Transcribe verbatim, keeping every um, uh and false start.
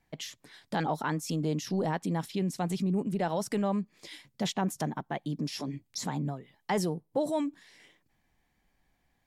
dann auch anziehen, den Schuh. Er hat ihn nach vierundzwanzig Minuten wieder rausgenommen. Da stand es dann aber eben schon zwei null. Also Bochum